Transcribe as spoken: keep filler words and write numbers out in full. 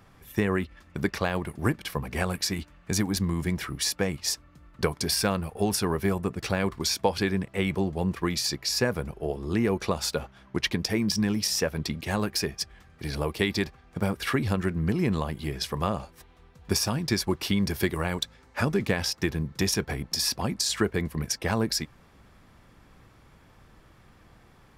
theory that the cloud ripped from a galaxy as it was moving through space. Doctor Sun also revealed that the cloud was spotted in Abell one three six seven, or Leo cluster, which contains nearly seventy galaxies. It is located about three hundred million light-years from Earth. The scientists were keen to figure out how the gas didn't dissipate despite stripping from its galaxy.